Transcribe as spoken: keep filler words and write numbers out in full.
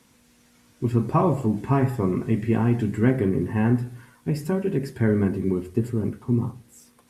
With a powerful Python A P I to Dragon in hand, I started experimenting with different commands.